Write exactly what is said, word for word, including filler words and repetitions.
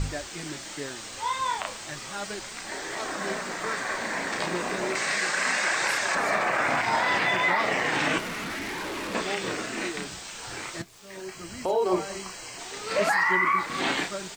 that image bearing and have it uplift the person. And if there is and so the reason why this is going to be fun